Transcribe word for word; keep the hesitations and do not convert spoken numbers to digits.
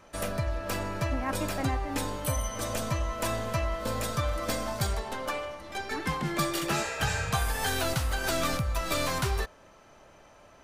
Iapit pa natin.